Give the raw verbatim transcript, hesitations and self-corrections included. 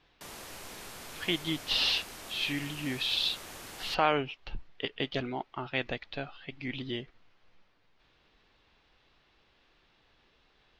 Friedrich Julius Salt est également un rédacteur régulier.